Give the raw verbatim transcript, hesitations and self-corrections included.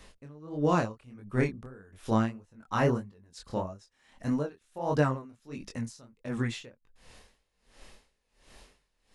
In a little while came a great bird, flying with an island in its claws, and let it fall down on the fleet, and sunk every ship.